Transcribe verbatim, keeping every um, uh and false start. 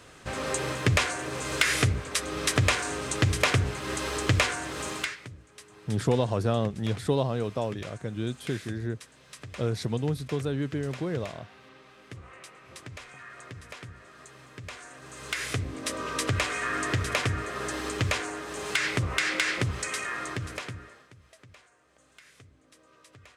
你说的好像你说的好像有道理啊，感觉确实是，呃，什么东西都在越变越贵了啊。